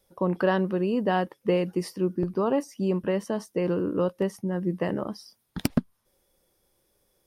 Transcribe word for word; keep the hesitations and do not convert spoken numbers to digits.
con gran variedad de distribuidores y empresas de lotes navideños.